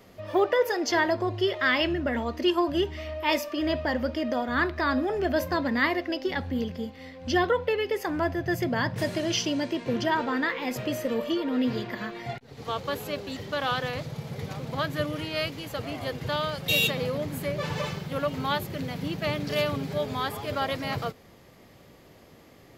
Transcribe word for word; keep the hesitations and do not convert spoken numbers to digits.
Hotel संचालकों की आय में बढ़ोतरी होगी। एसपी ने पर्व के दौरान कानून व्यवस्था बनाए रखने की अपील की। जागरूक टीवी के संवाददाता से बात करते हुए श्रीमती पूजा अवाना एसपी सिरोही, इन्होंने ये कहा, वापस से पीक पर आ रहा है तो बहुत ज़रूरी है कि सभी जनता के सहयोग से जो लोग मास्क नहीं पहन रहे उनको मास्क के बारे में